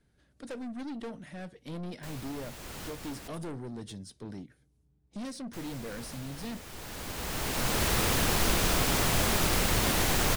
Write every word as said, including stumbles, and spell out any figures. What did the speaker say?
but that we really don't have any idea what these other religions believe. He has some pretty embarrassing examples.